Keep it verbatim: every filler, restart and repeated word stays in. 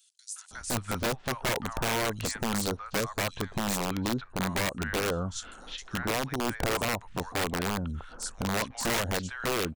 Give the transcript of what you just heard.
As the vessel felt the power of the canvas thus opportunely loosed and brought to bear, she gradually pulled off before the wind, and what Sarah had feared